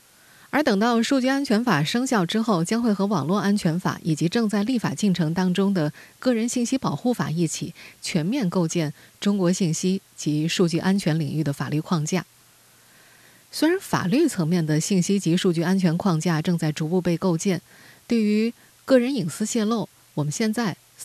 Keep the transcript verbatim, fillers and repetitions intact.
而等到数据安全法生效之后，将会和网络安全法以及正在立法进程当中的个人信息保护法一起，全面构建中国信息及数据安全领域的法律框架。虽然法律层面的信息及数据安全框架正在逐步被构建，对于个人隐私泄露，我们现在